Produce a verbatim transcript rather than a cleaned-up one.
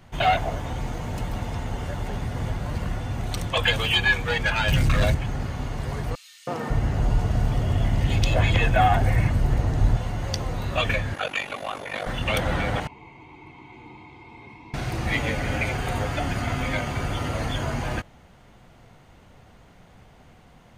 Okay, but you didn't bring the hydrant, correct? We did not. Okay, I think the one we have is right.